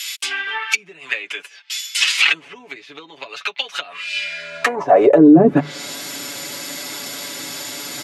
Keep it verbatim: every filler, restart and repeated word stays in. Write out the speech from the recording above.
Iedereen weet het. Een vloerwisser wil nog wel eens kapot gaan. Tenzij je een lijf hebt.